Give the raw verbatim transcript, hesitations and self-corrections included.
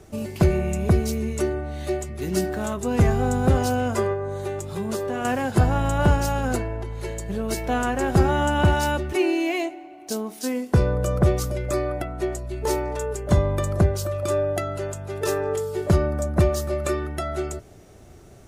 दिल का बयां होता रहा, रोता रहा प्रिय, तो फिर